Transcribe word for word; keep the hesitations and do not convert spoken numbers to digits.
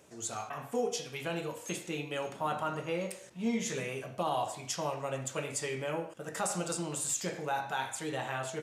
Up. Unfortunately, we've only got fifteen mil pipe under here. Usually a bath you try and run in twenty-two mil, but the customer doesn't want us to strip all that back through their house, rip